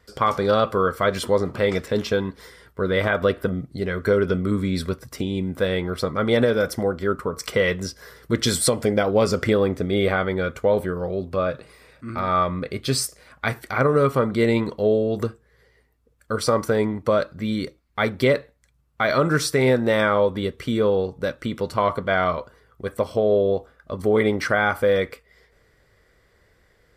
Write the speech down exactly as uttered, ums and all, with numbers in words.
popping up, or if I just wasn't paying attention, where they had like the, you know, go to the movies with the team thing or something. I mean, I know that's more geared towards kids, which is something that was appealing to me having a twelve year old, but mm-hmm. um, it just, I, I don't know if I'm getting old or something, but the, I get, I understand now the appeal that people talk about with the whole avoiding traffic,